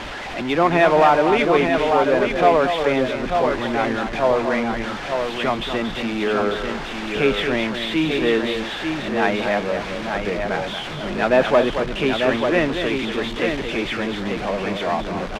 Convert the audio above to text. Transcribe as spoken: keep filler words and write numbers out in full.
And you don't have a lot of leeway before the impeller expands to the point where now your impeller ring jumps into your case ring, seizes, and now you have a, a big mess. Now that's why they put the case rings in, so you can just take the case rings and the impeller rings are off.